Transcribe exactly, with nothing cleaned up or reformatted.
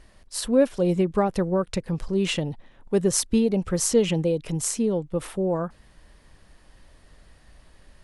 Swiftly they brought their work to completion, with the speed and precision they had concealed before.